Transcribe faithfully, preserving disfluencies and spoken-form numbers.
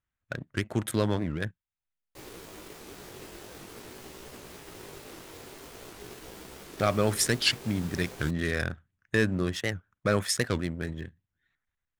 Hani pek kurtulamam gibi. Ya ben ofisten çıkmayayım direkt önce ya. Ne dedin o işe? Ben ofiste kalayım bence.